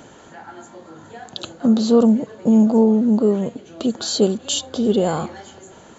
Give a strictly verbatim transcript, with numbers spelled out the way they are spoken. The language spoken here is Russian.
обзор гугл пиксель четыре а